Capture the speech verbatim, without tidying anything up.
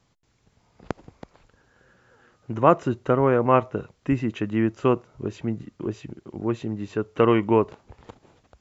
двадцать второе марта тысяча девятьсот восемьдесят второй год